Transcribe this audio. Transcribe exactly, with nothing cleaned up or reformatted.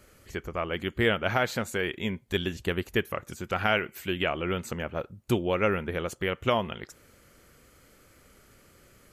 viktigt att alla är grupperade. Här känns det inte lika viktigt faktiskt, utan här flyger alla runt som jävla dårar under hela spelplanen liksom.